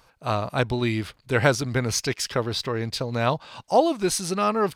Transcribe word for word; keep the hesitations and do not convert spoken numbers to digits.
Uh, I believe there hasn't been a Styx cover story until now. All of this is in honor of